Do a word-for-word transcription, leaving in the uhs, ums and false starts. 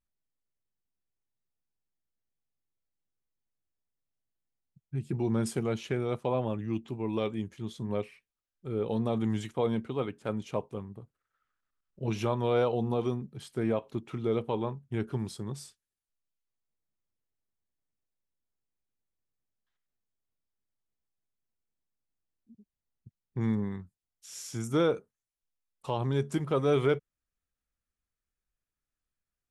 Peki bu mesela şeyler falan var. YouTuber'lar, influencer'lar. Ee, onlar da müzik falan yapıyorlar ya kendi çaplarında. O janraya onların işte yaptığı türlere falan yakın mısınız? Hmm. Sizde tahmin ettiğim kadar rap